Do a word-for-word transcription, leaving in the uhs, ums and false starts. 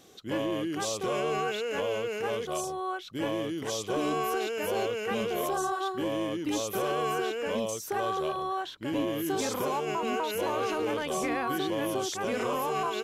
Пирог посаженное, пирог